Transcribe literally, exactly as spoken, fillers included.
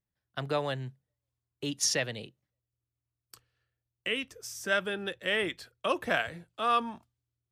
I'm going eight seven eight. Eight seven eight. Okay. Um,